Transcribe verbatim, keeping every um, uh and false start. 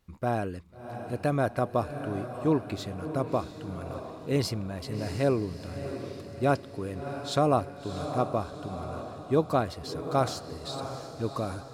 päälle. Ja tämä tapahtui julkisena tapahtumana ensimmäisellä helluntaina, jatkuen salattuna tapahtumana jokaisessa kasteessa, joka